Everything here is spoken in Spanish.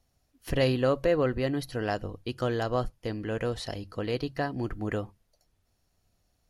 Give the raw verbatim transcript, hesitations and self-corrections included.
fray Lope volvió a nuestro lado, y con la voz temblorosa y colérica murmuró: